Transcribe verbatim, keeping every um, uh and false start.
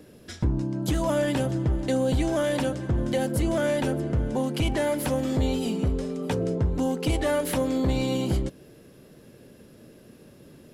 You wind up, the way you wind up, dirty wind up, book it down for me, book it down for me.